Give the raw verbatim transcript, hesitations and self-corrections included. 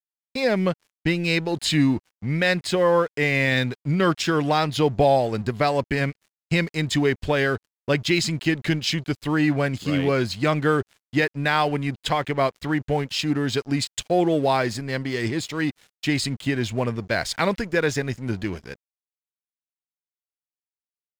him being able to mentor and nurture Lonzo Ball and develop him, him into a player. Like Jason Kidd couldn't shoot the three when he right. was younger, yet now when you talk about three-point shooters, at least total-wise in the N B A history, Jason Kidd is one of the best. I don't think that has anything to do with it.